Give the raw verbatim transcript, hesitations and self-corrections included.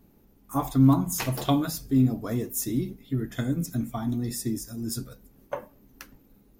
After months of Thomas being away at sea, he returns and finally sees Elizabeth.